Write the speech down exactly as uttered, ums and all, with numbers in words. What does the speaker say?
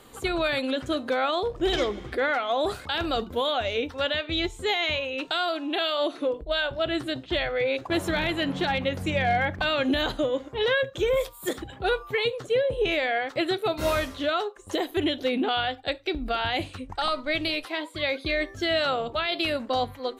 You're wearing little girl? Little girl? I'm a boy. Whatever you say. Oh no. What? What is it, Cherry? Miss Reisenshine is here. Oh no. Hello, kids. What brings you here? Is it for more jokes? Definitely not. Okay, bye. Oh, Brittany and Cassidy are here too. Why do you both look